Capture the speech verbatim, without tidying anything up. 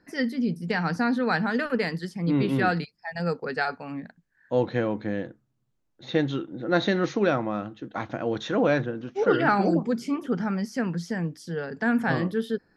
记得具体几点，好像是晚上六点之前你必须要嗯嗯离开那个国家公园。，OK OK，限制那限制数量吗？就啊，反正我其实我也觉得就确数实是多嘛。量我不清楚他们限不限制，但反正嗯就是